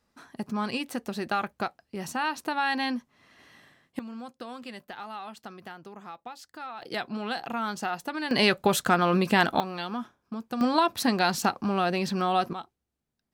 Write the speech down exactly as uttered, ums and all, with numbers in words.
että mä oon itse tosi tarkka ja säästäväinen. Ja mun motto onkin, että älä osta mitään turhaa paskaa. Ja mulle rahan säästäminen ei ole koskaan ollut mikään ongelma. Mutta mun lapsen kanssa mulla on jotenkin sellainen olo, että mä